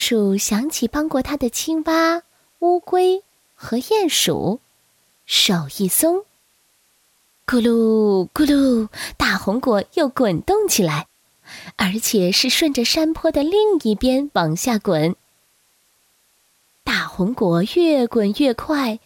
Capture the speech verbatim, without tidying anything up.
鼠想起帮过它的青蛙、乌龟和鼹鼠，手一松，咕噜咕噜，大红果又滚动起来，而且是顺着山坡的另一边往下滚。大红果越滚越快，